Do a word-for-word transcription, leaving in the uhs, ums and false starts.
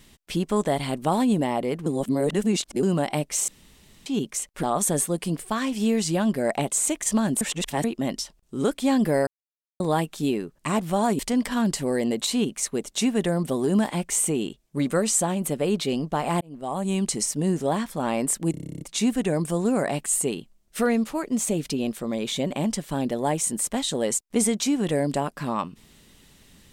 People that had volume added will have Murdavush Uma X. Cheeks, process looking five years younger at six months treatment. Look younger, like you. Add volume and contour in the cheeks with Juvederm Voluma X C. Reverse signs of aging by adding volume to smooth laugh lines with Juvederm Volure X C. For important safety information and to find a licensed specialist, visit Juvederm dot com.